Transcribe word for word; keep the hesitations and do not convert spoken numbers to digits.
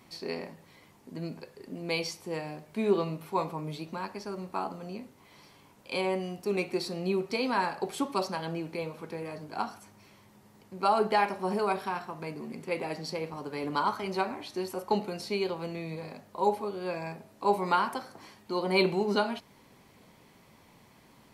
Dus, uh, de, de meest uh, pure vorm van muziek maken is dat op een bepaalde manier. En toen ik dus een nieuw thema, op zoek was naar een nieuw thema voor tweeduizend acht, wou ik daar toch wel heel erg graag wat mee doen. In tweeduizend zeven hadden we helemaal geen zangers, dus dat compenseren we nu uh, over, uh, overmatig door een heleboel zangers.